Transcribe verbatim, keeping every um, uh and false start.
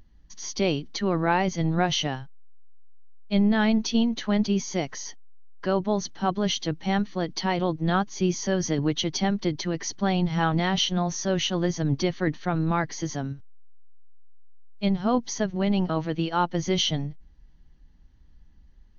state to arise in Russia. In nineteen twenty-six, Goebbels published a pamphlet titled Nazi Soße, which attempted to explain how National Socialism differed from Marxism. In hopes of winning over the opposition,